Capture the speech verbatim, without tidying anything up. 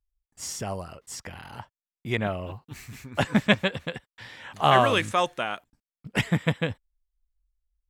sellout ska, you know. um, I really felt that.